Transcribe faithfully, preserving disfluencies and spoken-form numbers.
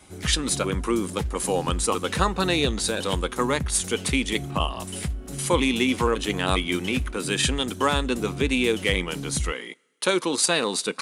actions to improve the performance of the company and set on the correct strategic path, fully leveraging our unique position and brand in the video game industry. Total sales declined